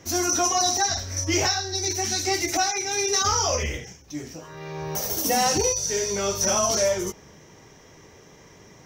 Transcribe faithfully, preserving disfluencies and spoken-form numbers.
する子ものさ、違反に見せかけて買いのいなおりっていうさ、何言ってんのそれ。